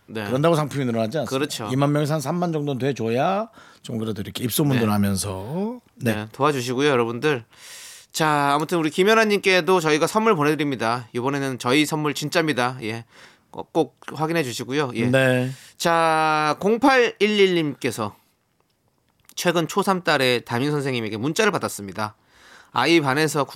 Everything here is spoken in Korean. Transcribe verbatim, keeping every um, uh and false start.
네. 그런다고 상품이 늘어나지 않습니다. 그렇죠. 이만 명에서 한 삼만 정도는 돼줘야 좀 그래도 이렇게 입소문도 네. 나면서 네. 네, 도와주시고요 여러분들. 자 아무튼 우리 김연아님께도 저희가 선물 보내드립니다. 이번에는 저희 선물 진짜입니다. 예, 꼭, 꼭 확인해 주시고요. 예. 네. 자 공팔일일님께서 최근 초삼 딸의 담임 선생님에게 문자를 받았습니다. 아이 반에서